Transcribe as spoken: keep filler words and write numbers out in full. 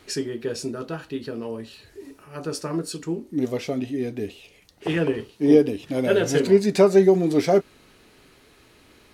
sie gegessen. Da dachte ich an euch. Hat das damit zu tun? Nee, wahrscheinlich eher nicht. Eher nicht? Eher nicht. Nein, nein. Es dreht sich tatsächlich um unsere Scheibe.